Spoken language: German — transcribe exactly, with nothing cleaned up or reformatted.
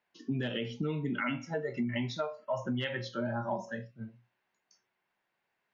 in der Rechnung den Anteil der Gemeinschaft aus der Mehrwertsteuer herausrechnen.